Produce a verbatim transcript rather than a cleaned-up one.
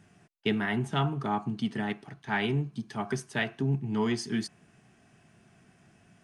Gemeinsam gaben die drei Parteien die Tageszeitung Neues Österreich.